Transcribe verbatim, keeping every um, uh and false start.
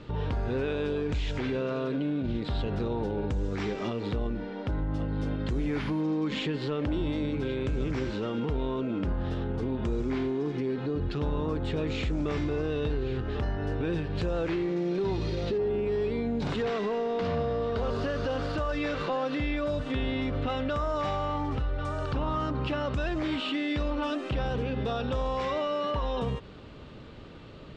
عشق یعنی صدای اذان توی گوش زمین زمان، روبروی دوتا چشممه بهترین نقطه این جهان. واسه دستای خالی و بی پناه تو هم کعبه میشی و هم کربلا.